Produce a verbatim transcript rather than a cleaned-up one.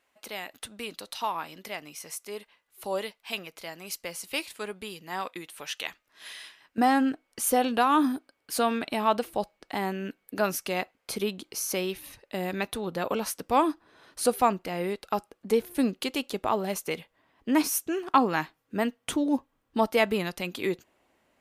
begynte å ta inn treningshester for hengetrening spesifikt, for å begynne å utforske. Men selv da, som jeg hadde fått en ganske trygg, safe eh, metode å laste på, så fant jeg ut at det funket ikke på alle hester. Nesten alle, men to måtte jeg begynne å tenke ut.